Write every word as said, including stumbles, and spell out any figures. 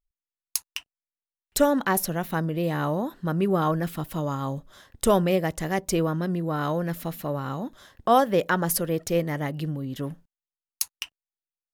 Tom acora family yao, mami wao na baba wao. Tom e gatagati wa mami wao na baba wao, othe amacorete na rangi mũirũ.